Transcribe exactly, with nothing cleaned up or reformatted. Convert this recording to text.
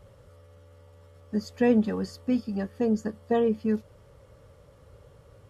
The stranger was speaking of things that very few